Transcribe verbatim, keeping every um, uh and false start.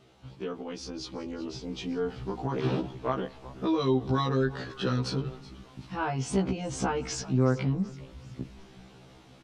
their voices when you're listening to your recording. Broderick. Hello, Broderick Johnson. Hi, Cynthia Sykes Yorkin.